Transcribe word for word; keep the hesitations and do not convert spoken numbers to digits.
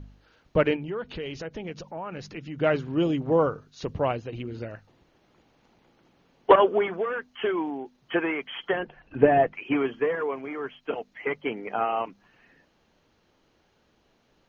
But in your case, I think it's honest if you guys really were surprised that he was there. Well, we were to to the extent that he was there when we were still picking. Um,